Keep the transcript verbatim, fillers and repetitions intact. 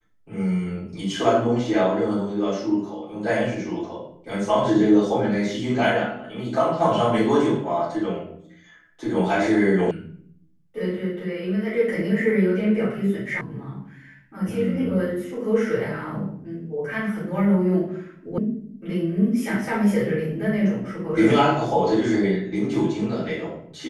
嗯，你吃完东西啊或任何东西都要漱漱口，用淡盐水漱漱口，嗯，防止这个后面那个细菌感染嘛。因为你刚烫伤没多久嘛，这种这种还是容，对对对，因为它这肯定是有点表皮损伤嘛。啊、其实那嗯个漱口水啊，嗯，我看很多人都用零，像上面写的零的那种漱口水。零 alcohol，这就是零酒精的那种。